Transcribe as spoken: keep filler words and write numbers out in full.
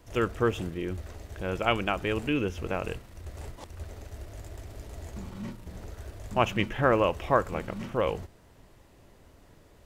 third person view, because I would not be able to do this without it. Watch me parallel park like a pro.